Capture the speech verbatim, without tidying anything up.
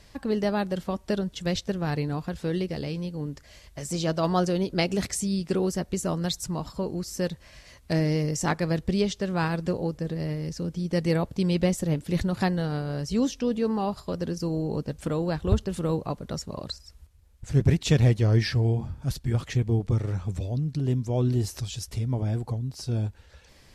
Weil der, war der Vater und die Schwester wäre nachher völlig alleinig. Und es war ja damals auch nicht möglich gewesen, gross etwas anderes zu machen, außer äh, sagen, wer Priester werden oder äh, so die, die Abti mehr besser haben. Vielleicht noch ein äh, Jus-Studium machen oder so, oder die Frau, eine Klosterfrau, aber das war's. Frau Britscher hat ja auch schon ein Buch geschrieben über Wandel im Wallis. Das ist ein Thema, das auch ganz äh,